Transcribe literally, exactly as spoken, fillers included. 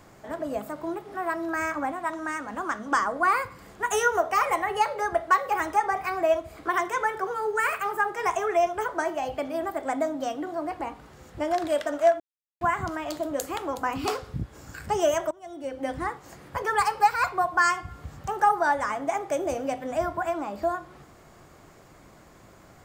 Nó bây giờ sao con nít nó ranh ma, không phải nó ranh ma mà nó mạnh bạo quá. Nó yêu một cái là nó dám đưa bịch bánh cho thằng kế bên ăn liền. Mà thằng kế bên cũng ngu quá, ăn xong cái là yêu liền đó. Bởi vậy tình yêu nó thật là đơn giản đúng không các bạn? Và nhân dịp tình yêu quá, hôm nay em xin được hát một bài hát. Cái gì em cũng nhân dịp được hết. Nói chung là em sẽ hát một bài, em cover lại để em kỷ niệm về tình yêu của em ngày xưa.